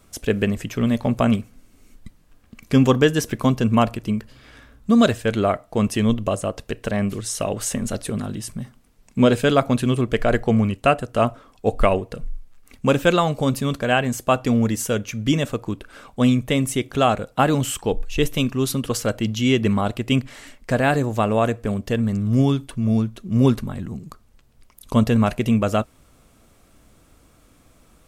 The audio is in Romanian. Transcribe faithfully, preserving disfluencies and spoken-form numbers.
spre beneficiul unei companii. Când vorbesc despre content marketing, nu mă refer la conținut bazat pe trenduri sau senzaționalisme. Mă refer la conținutul pe care comunitatea ta o caută. Mă refer la un conținut care are în spate un research bine făcut, o intenție clară, are un scop și este inclus într-o strategie de marketing care are o valoare pe un termen mult, mult, mult mai lung. Content marketing bazat